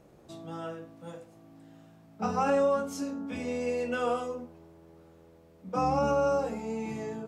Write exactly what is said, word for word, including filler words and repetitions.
My breath. I want to be known by you.